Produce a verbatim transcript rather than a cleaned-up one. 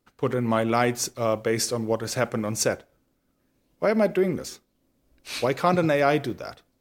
put in my lights uh, based on what has happened on set. Why am I doing this? Why can't an A I do that?